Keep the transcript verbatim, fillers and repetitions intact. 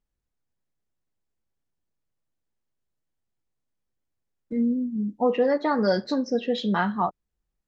嗯，我觉得这样的政策确实蛮好。